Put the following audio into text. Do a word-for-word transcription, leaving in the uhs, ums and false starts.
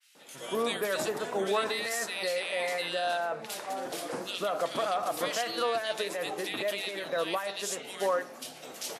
prove their physical worthiness, and, and uh, look, a, a professional athlete that's dedicated their life to this sport